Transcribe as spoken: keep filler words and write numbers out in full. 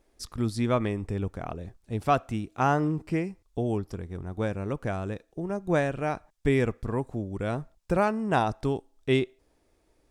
esclusivamente locale. E infatti anche, oltre che una guerra locale, una guerra per procura tra NATO e